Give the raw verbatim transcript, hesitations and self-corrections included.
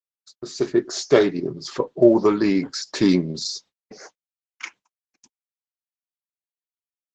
specific stadiums for all the league's teams.